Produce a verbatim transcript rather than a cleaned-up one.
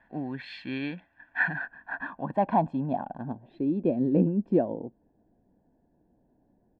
五十，我再看几秒了，十一点零九。